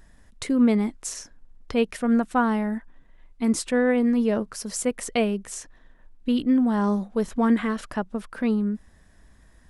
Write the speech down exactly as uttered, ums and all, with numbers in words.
Two minutes. Take from the fire, and stir in the yolks of six eggs, beaten well with one half cup of cream.